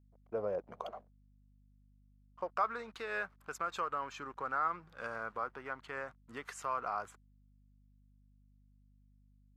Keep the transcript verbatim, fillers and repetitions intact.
روایت میکنم. خب قبل اینکه قسمت چهاردهم شروع کنم باید بگم که یک سال از